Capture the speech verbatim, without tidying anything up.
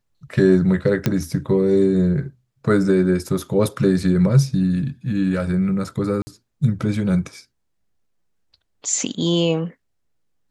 que es muy característico de, pues de, de estos cosplays y demás, y, y hacen unas cosas impresionantes. Sí,